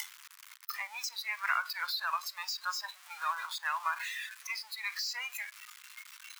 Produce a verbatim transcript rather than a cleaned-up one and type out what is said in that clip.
En niet zozeer voor de auteurs zelf, tenminste dat zeg ik nu wel heel snel, maar het is natuurlijk zeker